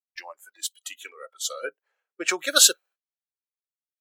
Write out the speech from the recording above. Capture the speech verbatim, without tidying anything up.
join for this particular episode, which will give us a